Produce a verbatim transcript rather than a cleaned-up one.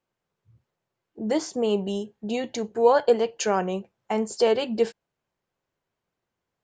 This may be due to poor electronic and steric differences